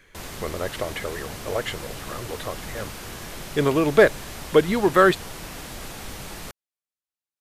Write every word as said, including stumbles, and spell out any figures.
when the next Ontario election rolls around. We'll talk to him in a little bit. But you were very